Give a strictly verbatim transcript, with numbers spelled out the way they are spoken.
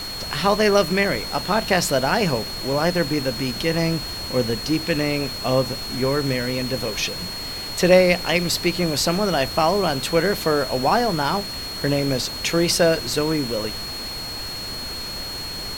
How They Love Mary, a podcast that I hope will either be the beginning or the deepening of your Marian devotion. Today, I'm speaking with someone that I followed on Twitter for a while now. Her name is Teresa Zoe Willie.